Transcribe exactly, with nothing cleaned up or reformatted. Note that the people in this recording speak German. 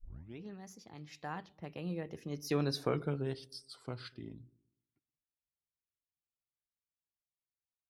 Regelmäßig einen Staat per gängiger Definition des Völkerrechts zu verstehen.